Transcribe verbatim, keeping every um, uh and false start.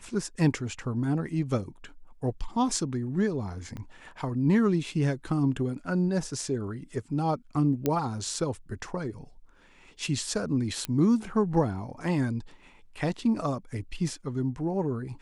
breathless interest her manner evoked, or possibly realizing how nearly she had come to an unnecessary, if not unwise, self-betrayal, she suddenly smoothed her brow and, catching up a piece of embroidery